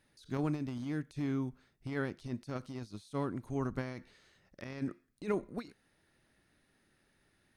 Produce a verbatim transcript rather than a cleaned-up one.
going into year two here at Kentucky as a starting quarterback. And, you know, we